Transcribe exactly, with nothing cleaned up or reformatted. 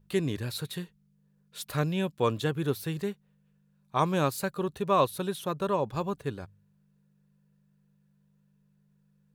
ଟିକେ ନିରାଶ ଯେ ସ୍ଥାନୀୟ ପଞ୍ଜାବୀ ରୋଷେଇରେ ଆମେ ଆଶା କରୁଥିବା ଅସଲି ସ୍ୱାଦର ଅଭାବ ଥିଲା।